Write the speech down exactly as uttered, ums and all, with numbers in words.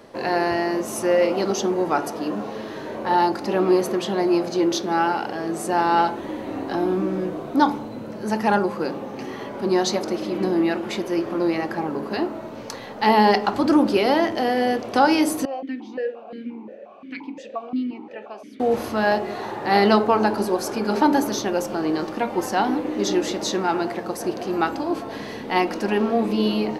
z Januszem Głowackim, któremu jestem szalenie wdzięczna za, no, za karaluchy, ponieważ ja w tej chwili w Nowym Jorku siedzę i poluję na karaluchy. A po drugie, to jest także takie przypomnienie trochę słów Leopolda Kozłowskiego, fantastycznego skądinąd Krakusa, jeżeli już się trzymamy krakowskich klimatów, który mówi: